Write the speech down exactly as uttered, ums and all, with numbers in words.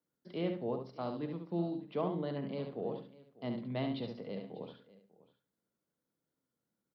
airports are Liverpool John Lennon Airport and Manchester Airport.